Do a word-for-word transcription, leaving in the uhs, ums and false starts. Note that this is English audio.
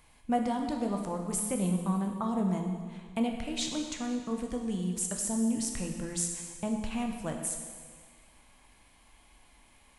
Madame de Villefort was sitting on an ottoman and impatiently turning over the leaves of some newspapers and pamphlets